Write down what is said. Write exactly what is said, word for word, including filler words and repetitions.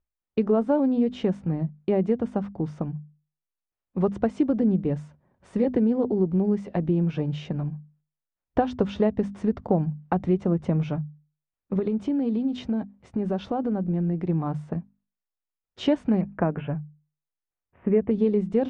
И глаза у нее честные, и одета со вкусом. Вот спасибо до небес, Света мило улыбнулась обеим женщинам. Та, что в шляпе с цветком, ответила тем же. Валентина Ильинична снизошла до надменной гримасы. Честные, как же. Света еле сдерживала